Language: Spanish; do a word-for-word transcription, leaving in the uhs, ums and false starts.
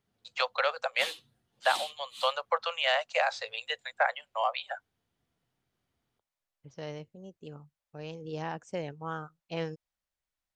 Y yo creo que también da un montón de oportunidades que hace veinte, treinta años no había. Eso es definitivo. Hoy en día accedemos a, en